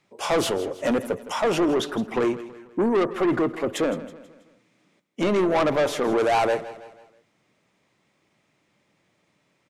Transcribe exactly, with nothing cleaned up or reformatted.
puzzle, and if the puzzle was complete, we were a pretty good platoon. Any one of us or without it,